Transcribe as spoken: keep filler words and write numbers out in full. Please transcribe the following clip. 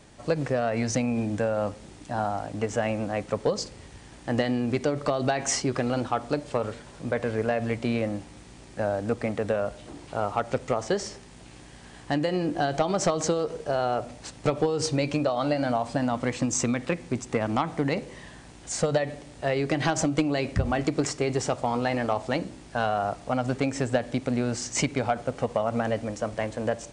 Like uh, using the uh, design I proposed, and then without callbacks you can run hot plug for better reliability and uh, look into the uh, hot plug process. And then uh, Thomas also uh, proposed making the online and offline operations symmetric, which they are not today, so that uh, you can have something like uh, multiple stages of online and offline. Uh, one of the things is that people use C P U hot plug for power management sometimes, and that's